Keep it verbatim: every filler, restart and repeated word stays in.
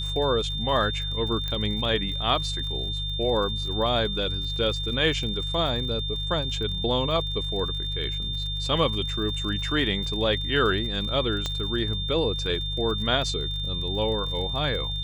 forest march overcoming mighty obstacles, Forbes arrived at his destination to find that the French had blown up the fortifications, some of the troops retreating to Lake Erie and others to rehabilitate Fort Massac on the lower Ohio.